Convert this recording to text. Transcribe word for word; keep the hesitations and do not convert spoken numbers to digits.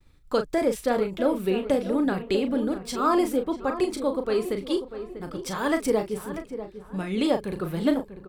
కొత్త రెస్టారెంట్లో వెయిటర్లు నా టేబుల్ను చాలాసేపు పట్టించుకోకపోయేసరికి నాకు చాలా చిరాకేసింది. మళ్ళీ అక్కడకు వెళ్ళను.